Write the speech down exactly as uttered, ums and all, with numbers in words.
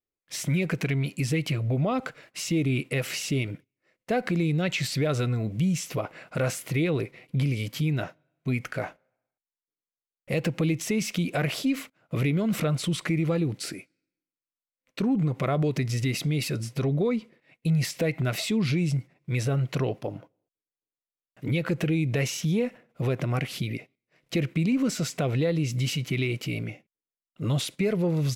С некоторыми из этих бумаг серии эф семь так или иначе связаны убийства, расстрелы, гильотина, пытка. Это полицейский архив времен Французской революции. Трудно поработать здесь месяц-другой и не стать на всю жизнь мизантропом. Некоторые досье в этом архиве терпеливо составлялись десятилетиями. Но с первого взгляда